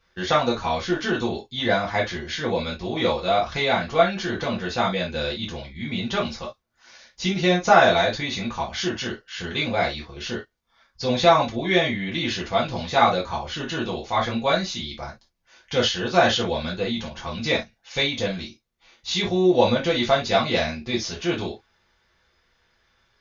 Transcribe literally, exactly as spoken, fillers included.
纸上的考试制度依然还只是我们独有的黑暗专制政治下面的一种愚民政策。今天再来推行考试制是另外一回事，总像不愿与历史传统下的考试制度发生关系一般，这实在是我们的一种成见，非真理。惜乎我们这一番讲演对此制度